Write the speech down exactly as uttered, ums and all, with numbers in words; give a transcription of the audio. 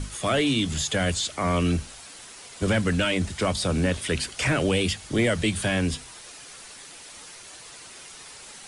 five starts on November ninth. It drops on Netflix. Can't wait. We are big fans.